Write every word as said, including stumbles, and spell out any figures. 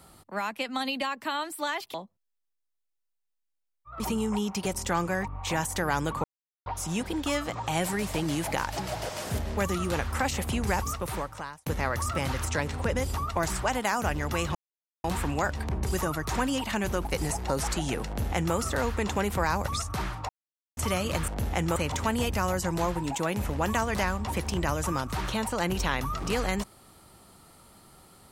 rocketmoney.com slash Everything you need to get stronger just around the corner. So you can give everything you've got. Whether you want to crush a few reps before class with our expanded strength equipment or sweat it out on your way home from work. With over twenty-eight hundred local fitness close to you. And most are open twenty-four hours. Today and, and most save twenty-eight dollars or more when you join for one dollar down, fifteen dollars a month. Cancel anytime. Deal ends.